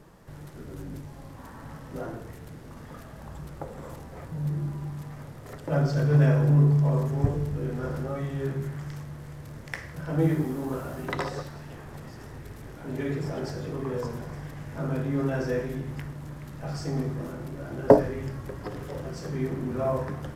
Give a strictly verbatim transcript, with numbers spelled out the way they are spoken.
فلسفه در اون کاربرد به معنای همه علوم عقلی است. اونجایی که فلسفه رو به عملی و نظری تقسیم میکنن و نظری فلسفه اولا